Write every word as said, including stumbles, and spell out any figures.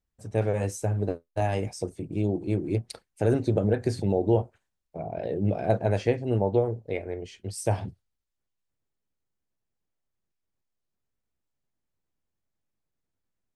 تتابع السهم ده هيحصل فيه ايه وايه وايه، فلازم تبقى مركز في الموضوع. ف- انا شايف ان الموضوع يعني مش مش سهل.